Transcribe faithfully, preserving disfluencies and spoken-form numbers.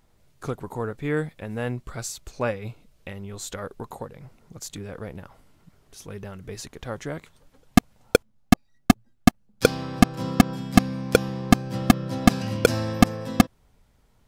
Click record up here and then press play and you'll start recording. Let's do that right now. Just lay down a basic guitar track.